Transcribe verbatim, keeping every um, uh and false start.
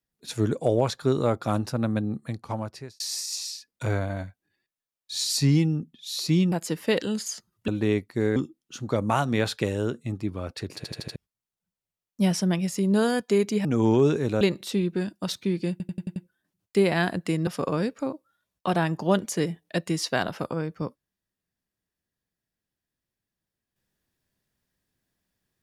selvfølgelig overskrider grænserne, men, men kommer til at s- øh, sige, sige Der er til fælles. at lægge ud, som gør meget mere skade, end de var tiltænkt til. Ja, så man kan sige, noget af det, de har Noget, eller blind type og skygge, det er, at det er noget at få øje på, og der er en grund til, at det er svært at få øje på.